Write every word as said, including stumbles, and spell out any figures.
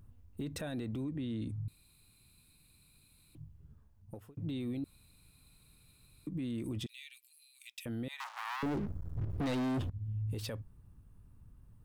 Hitande dubi o fuddi windugo dubi ujinere go'o e temerre jweedidi e chappan